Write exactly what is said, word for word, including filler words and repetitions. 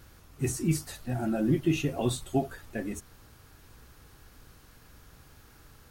Es ist der analytische Ausdruck der Gesellschaft.